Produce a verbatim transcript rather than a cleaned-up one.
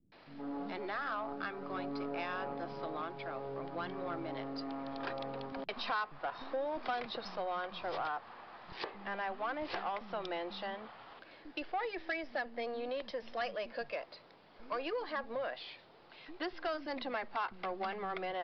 And now I'm going to add the cilantro for one more minute. I chopped the whole bunch of cilantro up. And I wanted to also mention, before you freeze something, you need to slightly cook it, or you will have mush. This goes into my pot for one more minute.